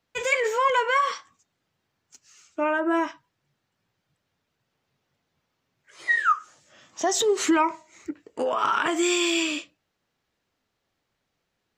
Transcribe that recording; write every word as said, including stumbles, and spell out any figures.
Regardez le vent là-bas. Par là-bas. Ça souffle, hein. Ouah, allez.